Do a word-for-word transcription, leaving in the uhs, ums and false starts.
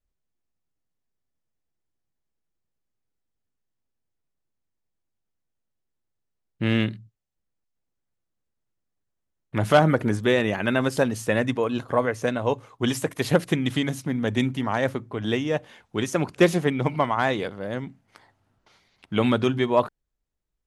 امم انا فاهمك نسبيا. يعني انا مثلا السنه دي بقول لك رابع سنه اهو، ولسه اكتشفت ان في ناس من مدينتي معايا في الكليه، ولسه مكتشف ان هم معايا، فاهم؟ اللي هم دول بيبقوا